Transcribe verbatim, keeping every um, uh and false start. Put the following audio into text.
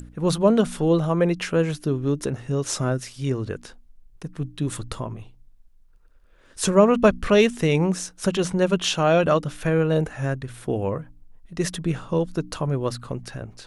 It was wonderful how many treasures the woods and hillsides yielded. That would do for Tommy. Surrounded by playthings such as never child out of fairyland had before, it is to be hoped that Tommy was content.